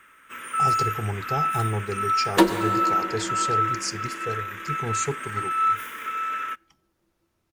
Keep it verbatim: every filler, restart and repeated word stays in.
Altre comunità hanno delle chat dedicate su servizi differenti con sottogruppi.